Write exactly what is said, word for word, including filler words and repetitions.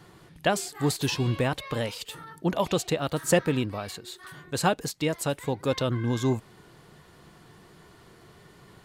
Das wusste schon Bert Brecht. Und auch das Theater Zeppelin weiß es. Weshalb es derzeit vor Göttern nur so